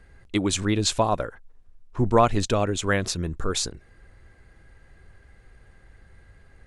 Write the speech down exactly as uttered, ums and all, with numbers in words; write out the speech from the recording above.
It was Rita's father, who brought his daughter's ransom in person.